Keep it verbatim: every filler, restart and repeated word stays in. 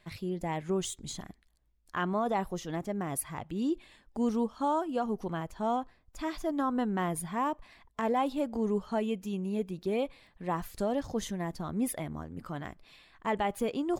اخیر در رشد میشن. اما در خشونت مذهبی گروه‌ها یا حکومت‌ها تحت نام مذهب علیه گروه‌های دینی دیگه رفتار خشونت‌آمیز اعمال می‌کنن. البته این نوع